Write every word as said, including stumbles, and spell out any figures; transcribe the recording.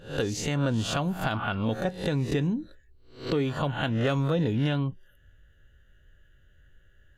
tự xem mình sống phạm hạnh một cách chân chính, tuy không hành dâm với nữ nhân.